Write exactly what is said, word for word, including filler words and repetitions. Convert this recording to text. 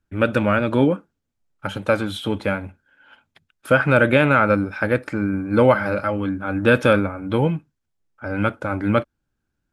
مادة معينة جوه عشان تعزل الصوت يعني. فاحنا رجعنا على الحاجات اللوحة او ال- على الداتا اللي عندهم، على المكتب عند المكتب.